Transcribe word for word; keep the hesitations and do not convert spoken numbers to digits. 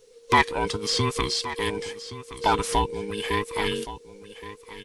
back onto the surface, and by default when we have a